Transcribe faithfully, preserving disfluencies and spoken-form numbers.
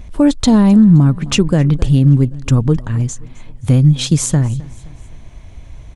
For a time, Margaret regarded him with troubled eyes. Then she sighed.